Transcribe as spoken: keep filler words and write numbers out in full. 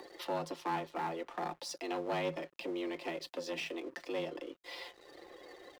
four to five value props in a way that communicates positioning clearly.